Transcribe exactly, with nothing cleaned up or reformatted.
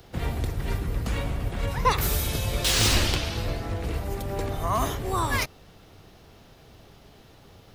Huh? Whoa.